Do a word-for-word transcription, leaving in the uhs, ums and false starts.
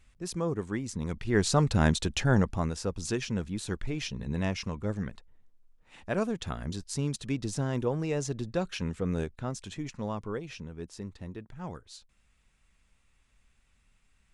This mode of reasoning appears sometimes to turn upon the supposition of usurpation in the national government. At other times it seems to be designed only as a deduction from the constitutional operation of its intended powers.